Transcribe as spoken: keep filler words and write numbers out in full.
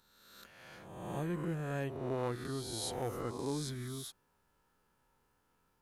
Other granite wall uses offer close views